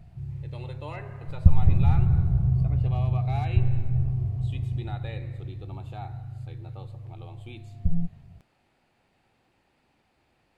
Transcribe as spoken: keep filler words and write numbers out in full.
Itong return, pagsasamahin lang, saka siya bababa kay switch B natin. So dito naman siya, side na to, sa pangalawang switch.